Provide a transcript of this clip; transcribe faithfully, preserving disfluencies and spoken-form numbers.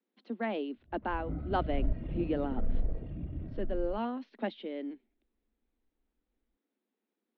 to rave about loving who you love. So the last question